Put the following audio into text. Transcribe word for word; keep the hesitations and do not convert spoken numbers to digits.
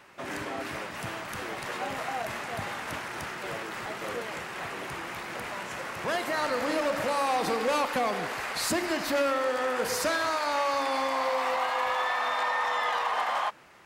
Break out a real applause and welcome Signature Sound.